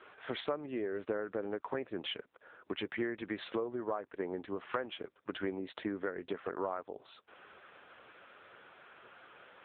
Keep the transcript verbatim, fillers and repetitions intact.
For some years there had been an acquaintanceship, which appeared to be slowly ripening into a friendship between these two very different rivals.